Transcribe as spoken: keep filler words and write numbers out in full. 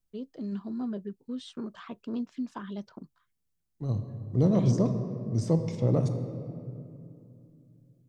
حسيت ان هم ما بيبقوش متحكمين في انفعالاتهم. اه لا لا، بالظبط بالظبط، فلا.